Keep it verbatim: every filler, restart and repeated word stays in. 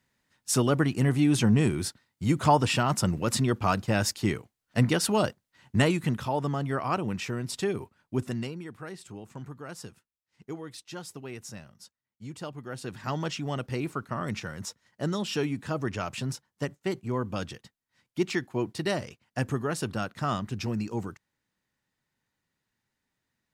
Celebrity interviews or news, you call the shots on what's in your podcast queue. And guess what? Now you can call them on your auto insurance too with the Name Your Price tool from Progressive. It works just the way it sounds. You tell Progressive how much you want to pay for car insurance, and they'll show you coverage options that fit your budget. Get your quote today at progressive dot com to join the over